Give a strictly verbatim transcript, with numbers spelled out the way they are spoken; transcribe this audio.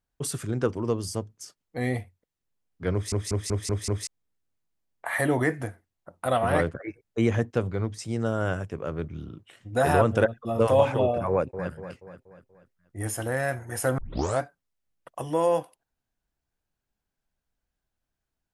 بص في اللي انت بتقوله ده بالظبط. ايه؟ جنوب سيناء، جنوب سيناء، جنوب سيناء. حلو جدا. انا اللي هو معاك. في اي اي حته في جنوب سيناء هتبقى بال اللي هو دهب انت رايح ولا قدام البحر طابة؟ وتروق دماغك. يا سلام يا سلام. الله.